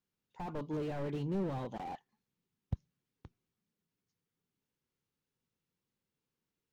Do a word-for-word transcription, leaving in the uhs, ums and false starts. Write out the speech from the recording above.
probably already knew all that.